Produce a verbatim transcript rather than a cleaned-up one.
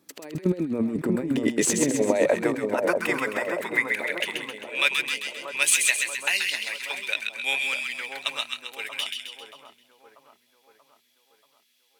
Spider-Man ꯃꯃꯤ ꯀꯨꯝꯍꯩꯒꯤ ꯏꯁꯩ ꯅꯣꯡꯃꯥꯏ ꯑꯗꯨ ꯑꯗꯣꯝꯒꯤ ꯃꯇꯦꯡ ꯄꯥꯡꯕꯤꯔꯛꯈꯤ ꯃꯗꯨꯗꯤ ꯃꯁꯤꯅ ꯑꯩꯒꯤ ꯃꯥꯏꯊꯣꯡꯗ ꯃꯣꯃꯣꯟ ꯃꯤꯅꯣꯛ ꯑꯃ ꯄꯨꯔꯛꯈꯤ꯫